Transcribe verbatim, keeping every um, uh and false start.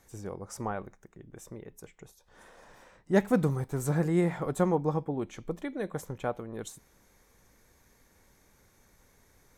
Фізіолог, смайлик такий, де сміється щось. Як ви думаєте, взагалі, о цьому благополуччю потрібно якось навчати в університеті?